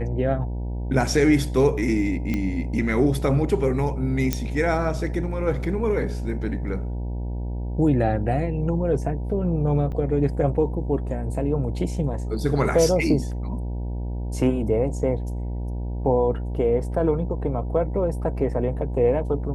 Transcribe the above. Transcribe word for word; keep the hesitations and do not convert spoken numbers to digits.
Ya. Las he visto y, y, y me gustan mucho, pero no, ni siquiera sé qué número es. ¿Qué número es de película? Uy, la verdad, el número exacto no me acuerdo yo tampoco porque han salido muchísimas. Entonces como las Pero sí, seis, ¿no? sí, debe ser. Porque esta, lo único que me acuerdo, esta que salió en cartelera fue